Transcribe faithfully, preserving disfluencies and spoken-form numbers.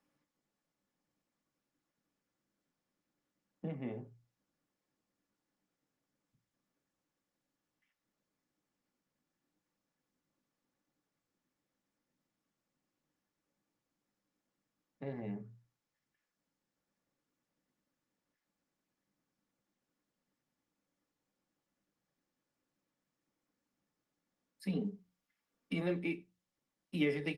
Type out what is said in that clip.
Uhum. Uhum. Sim. E, e, e a gente tem